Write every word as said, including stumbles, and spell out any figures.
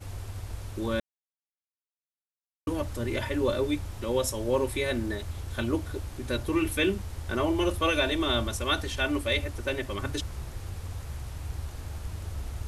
و بطريقه حلوه قوي، اللي هو صوروا فيها ان خلوك انت طول الفيلم. انا اول مره اتفرج عليه ما, ما سمعتش عنه في اي حته تانية، فما حدش